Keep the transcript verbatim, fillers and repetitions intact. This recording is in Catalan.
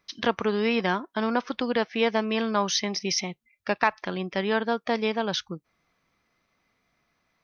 reproduïda en una fotografia de mil nou-cents disset que capta l'interior del taller de l'escut.